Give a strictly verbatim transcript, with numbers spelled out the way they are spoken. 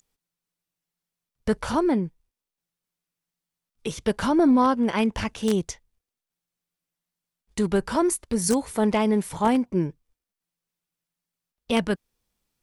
Bekommen. Ich bekomme morgen ein Paket. Du bekommst Besuch von deinen Freunden. Er bekommt